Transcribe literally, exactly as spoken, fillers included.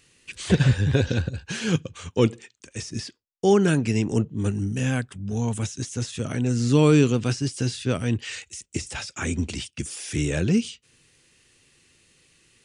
Und es ist unangenehm und man merkt, boah, was ist das für eine Säure? Was ist das für ein ist ist das eigentlich gefährlich?